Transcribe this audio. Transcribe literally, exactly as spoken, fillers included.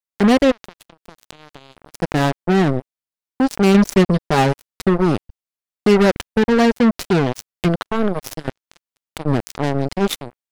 Another about Ram, whose name signifies to weep. He wept fertilizing tears, and corn was said in its lamentation.